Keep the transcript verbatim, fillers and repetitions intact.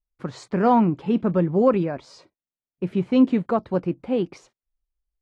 for strong, capable warriors. If you think you've got what it takes,